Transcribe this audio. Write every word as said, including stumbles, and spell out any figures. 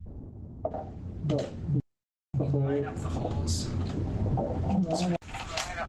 Line up the holes. Line up